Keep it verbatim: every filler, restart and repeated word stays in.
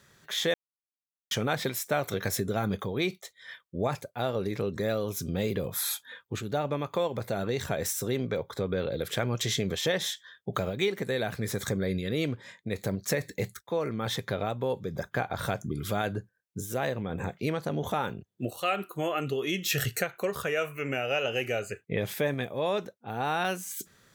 ראשונה של סטארטרק הסדרה המקורית, What are little girls made of? הוא שודר במקור בתאריך ה-עשרים באוקטובר אלף תשע מאות שישים ושש, וכרגיל כדי להכניס אתכם לעניינים, נתמצת את כל מה שקרה בו בדקה אחת בלבד. זיירמן, האם אתה מוכן? מוכן כמו אנדרואיד שחיכה כל חייו במערה לרגע הזה. יפה מאוד, אז